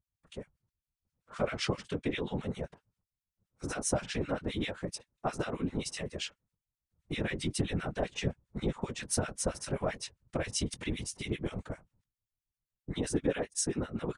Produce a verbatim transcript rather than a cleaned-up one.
Хорошо, что перелома нет. За Сашей надо ехать, а за руль не сядешь. И родители на даче, не хочется отца срывать, просить привезти ребенка. Не забирать сына на выходные.